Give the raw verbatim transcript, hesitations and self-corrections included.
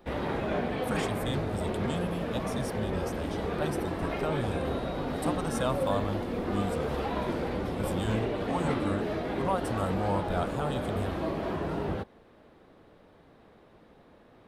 Fresh F M is a community access media station based in Te Tauihu, the top of the South Island, New Zealand. If you or your group would like to know more about how you can help